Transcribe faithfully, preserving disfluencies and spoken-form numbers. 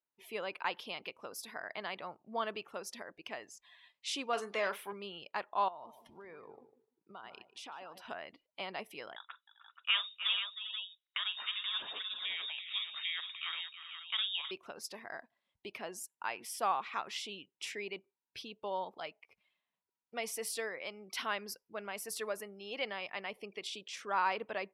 feel like I can't get close to her, and I don't want to be close to her because she wasn't there for me at all through my childhood, and I feel like be close to her because I saw how she treated people, like my sister, in times when my sister was in need, and I and I think that she tried, but I